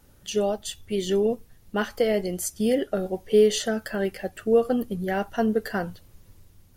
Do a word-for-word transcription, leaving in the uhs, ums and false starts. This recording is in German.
Georges Bigot machte er den Stil europäischer Karikaturen in Japan bekannt.